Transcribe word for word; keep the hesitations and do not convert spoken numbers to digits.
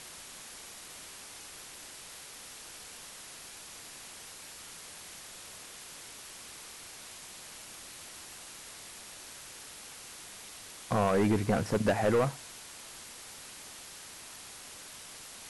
اه يجري كده سدة حلوة.